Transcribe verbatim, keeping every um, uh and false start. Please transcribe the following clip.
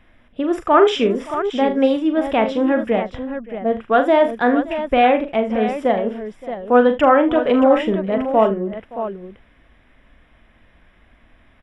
He was conscious that Maisie was catching her breath, but was as unprepared as herself for the torrent of emotion that followed.